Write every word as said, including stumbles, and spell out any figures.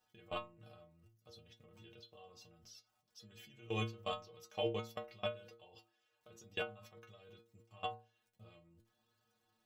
wir waren, ähm, also nicht nur wir, das war, sondern ziemlich viele Leute waren so als Cowboys verkleidet, auch als Indianer verkleidet, ein paar. Ähm,